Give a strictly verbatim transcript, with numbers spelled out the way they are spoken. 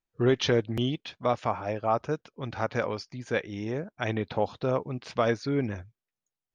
Richard Mead war verheiratet und hatte aus dieser Ehe eine Tochter und zwei Söhne.